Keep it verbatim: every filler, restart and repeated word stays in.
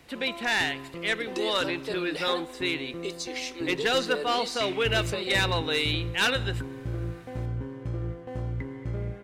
to be taxed, every one into his own city. And Joseph also went up from Galilee, out of the